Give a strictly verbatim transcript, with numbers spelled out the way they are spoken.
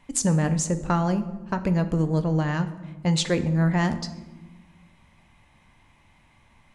"It's no matter," said Polly, hopping up with a little laugh and straightening her hat.